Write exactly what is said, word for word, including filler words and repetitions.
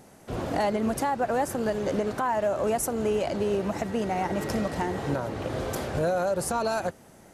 للمتابع ويصل للقارئ ويصل لمحبينا يعني في كل مكان. نعم. رسالة